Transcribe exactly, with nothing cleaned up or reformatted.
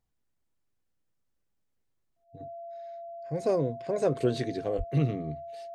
항상 항상 그런 식이지. 가면